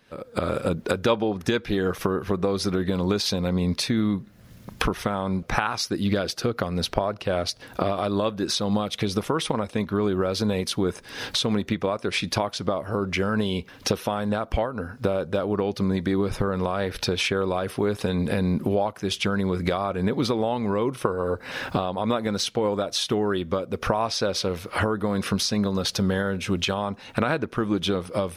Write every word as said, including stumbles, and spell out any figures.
a, a double dip here for, for those that are going to listen. I mean, two profound paths that you guys took on this podcast. Uh, I loved it so much because the first one I think really resonates with so many people out there. She talks about her journey to find that partner that, that would ultimately be with her in life, to share life with and, and walk this journey with God. And it was a long road for her. Um, I'm not going to spoil that story, but the process of her going from singleness to marriage with John, and I had the privilege of, of